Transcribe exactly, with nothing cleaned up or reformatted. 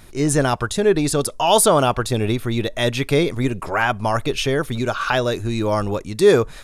is an opportunity. So it's also an opportunity for you to educate, for you to grab market share, for you to highlight who you are and what you do.